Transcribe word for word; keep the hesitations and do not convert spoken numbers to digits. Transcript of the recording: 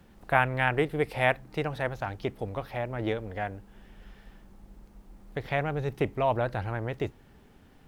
การงานที่ไปแคสที่ต้องใช้ภาษาอังกฤษผมก็แคสมาเยอะเหมือนกันไปแคสมาเป็นสิบรอบแล้วแต่ทำไมไม่ติด